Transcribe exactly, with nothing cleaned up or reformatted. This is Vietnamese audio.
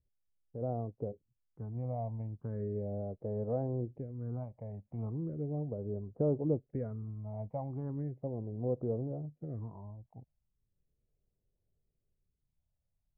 Thế là kiểu kiểu như là mình cày ờ, cày rank kia với lại cày tướng nữa đúng không, bởi vì chơi cũng được tiền ờ, trong game ấy, xong rồi mình mua tướng nữa, tức là họ cũng-